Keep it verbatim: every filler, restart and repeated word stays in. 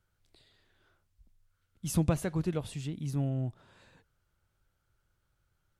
Ils sont passés à côté de leur sujet. Ils ont...